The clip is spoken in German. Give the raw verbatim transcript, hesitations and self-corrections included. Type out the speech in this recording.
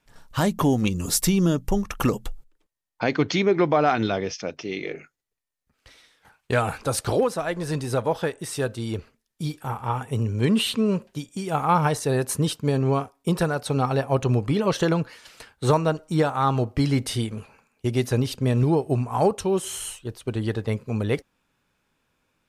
heiko Bindestrich thieme Punkt club. Heiko Thieme, globaler Anlagestratege. Ja, das große Ereignis in dieser Woche ist ja die I A A in München. Die I A A heißt ja jetzt nicht mehr nur Internationale Automobilausstellung, sondern I A A Mobility. Hier geht es ja nicht mehr nur um Autos, jetzt würde jeder denken um Elektro.